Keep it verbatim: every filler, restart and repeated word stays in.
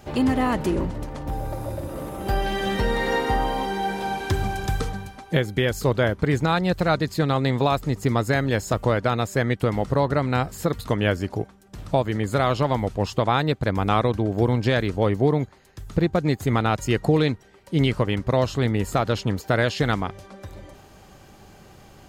in radiju. S B S odaje priznanje tradicionalnim vlasnicima zemlje sa koje danas emitujemo program na srpskom jeziku. Ovim izražavamo poštovanje prema narodu u Vurundjeri Vojvurung, pripadnicima nacije Kulin i njihovim prošlim i sadašnjim starešinama.